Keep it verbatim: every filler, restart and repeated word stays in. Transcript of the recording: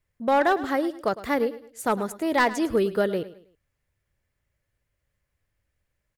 ବଡ଼ ଭାଇ କଥାରେ ସମସ୍ତେ ରାଜି ହୋଇଗଲେ ।